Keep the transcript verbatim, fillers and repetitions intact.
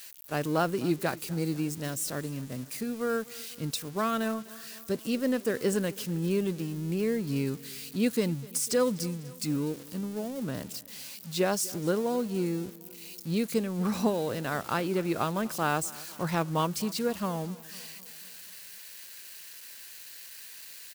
But I love that you've got communities now starting in Vancouver, in Toronto. But even if there isn't a community near you, you can still do dual enrollment. Just little old you, you can enroll in our I E W online class or have mom teach you at home.